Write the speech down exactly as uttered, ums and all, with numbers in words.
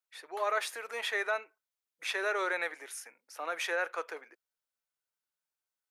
İşte bu araştırdığın şeyden bir şeyler öğrenebilirsin. Sana bir şeyler katabilir.